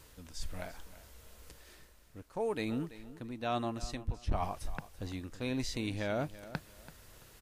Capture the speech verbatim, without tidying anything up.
with the sprayer. Recording can be done on a simple chart. As you can clearly see here,